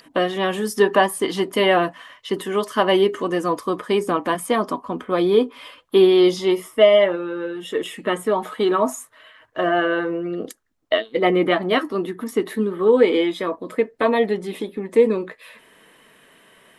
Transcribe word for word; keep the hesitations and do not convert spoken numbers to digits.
Heu, je viens juste de passer j'étais, heu, j'ai toujours travaillé pour des entreprises dans le passé en tant qu'employée et j'ai fait, heu, je je suis passée en freelance, hem, heu, l'année dernière, donc du coup, c'est tout nouveau et j'ai rencontré pas mal de difficultés donc